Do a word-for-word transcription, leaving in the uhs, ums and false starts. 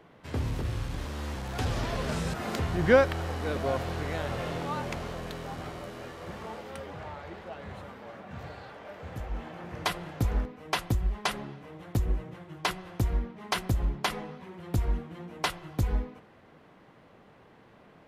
You good? Good, bro.